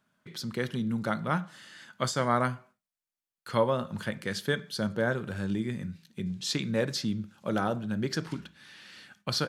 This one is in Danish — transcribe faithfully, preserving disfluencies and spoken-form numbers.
som gasmelodien nogle gange var, og så var der coveret omkring Gas fem, Søren Bertelot, der havde ligget en, en sen nattetime og leget med den her mixerpult, og så